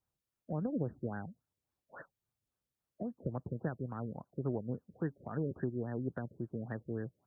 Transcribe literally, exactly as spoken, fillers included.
哇，那个西安，哎，怎么评价兵马俑？就是我们会强烈推荐，还是一般推荐，还是